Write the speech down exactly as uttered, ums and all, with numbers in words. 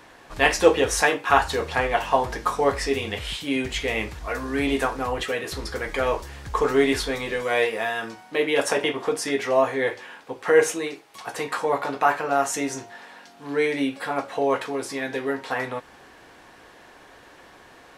Next up you have Saint Pat's, who are playing at home to Cork City in a huge game. I really don't know which way this one's going to go. Could really swing either way. Um, maybe I'd say people could see a draw here, but personally I think Cork, on the back of last season, really kind of poor towards the end. They weren't playing on